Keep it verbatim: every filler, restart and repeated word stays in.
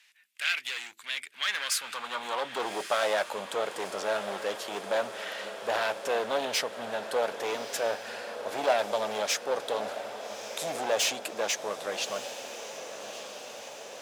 Tárgyaljuk meg, majdnem azt mondtam, hogy ami a labdarúgó pályákon történt az elmúlt egy hétben, de hát nagyon sok minden történt a világban, ami a sporton kívül esik, de a sportra is nagy.